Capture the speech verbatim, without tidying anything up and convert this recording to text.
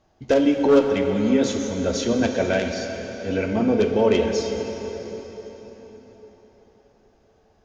Itálico atribuía su fundación a Calais, el hermano de Bóreas.